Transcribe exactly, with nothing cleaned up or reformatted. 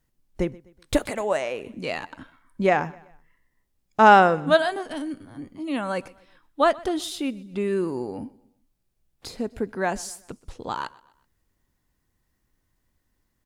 they took it away. Yeah. Yeah. Um, but, uh, you know, like, what does she do to progress the plot?